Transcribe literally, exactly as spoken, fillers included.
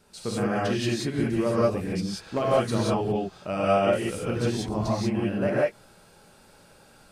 for marriages, it could be for other things, like for example, uh, if a political party win an election,